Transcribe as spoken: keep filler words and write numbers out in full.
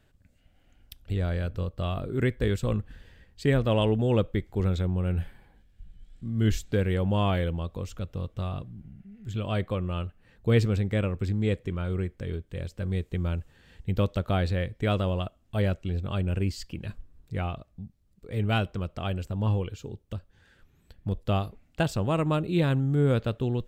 Ja, ja tota, yrittäjyys on sieltä on ollut mulle pikkusen semmoinen mysteriomaailma, koska tota, silloin aikoinaan, kun ensimmäisen kerran rupesin miettimään yrittäjyyttä ja sitä miettimään, niin totta kai se tietyllä tavalla ajattelin sen aina riskinä ja en välttämättä aina sitä mahdollisuutta. Mutta tässä on varmaan iän myötä tullut